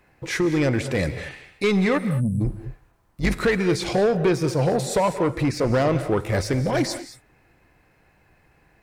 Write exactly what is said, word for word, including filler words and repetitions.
truly understand. In your view, you've created this whole business, a whole software piece around forecasting. Why